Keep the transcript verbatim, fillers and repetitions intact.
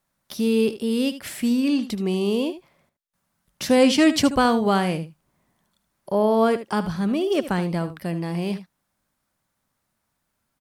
कि एक फील्ड में ट्रेजर छुपा हुआ है और अब हमें ये फाइंड आउट करना है